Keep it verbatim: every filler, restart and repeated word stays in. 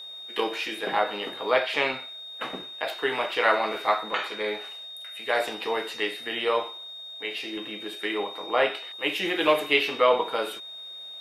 dope shoes to have in your collection. That's pretty much it I wanted to talk about today. If you guys enjoyed today's video, make sure you leave this video with a like. Make sure you hit the notification bell because